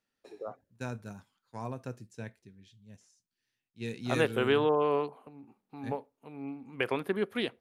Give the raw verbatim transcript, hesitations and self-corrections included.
Da, da, da. Hvala tatice Activision, yes. Je, jer... A ne, to je bilo... Mo... Battle dot net je bio prije.